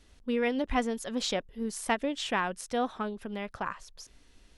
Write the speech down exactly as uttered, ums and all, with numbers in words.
We were in the presence of a ship whose severed shrouds still hung from their clasps.